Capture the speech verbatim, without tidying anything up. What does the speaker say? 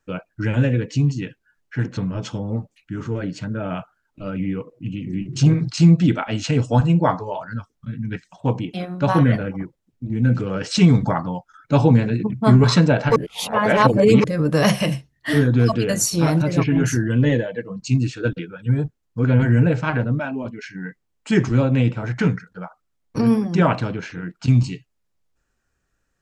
对人类这个经济是怎么从，比如说以前的呃与与与金金币吧，以前有黄金挂钩啊，人的呃那个货币，到后面明白。的与与那个信用挂钩，到后面的比如说现在它是沙家合一，对不对？对对对，货币的起源这它它其种东西。实就是人类的这种经济学的理论，因为我感觉人类发展的脉络就是最主要的那一条是政治，对吧？呃，第嗯，二条就是经济，